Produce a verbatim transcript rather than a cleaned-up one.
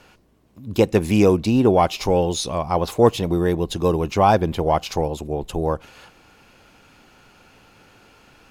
get the V O D to watch Trolls. Uh, I was fortunate we were able to go to a drive-in to watch Trolls World Tour.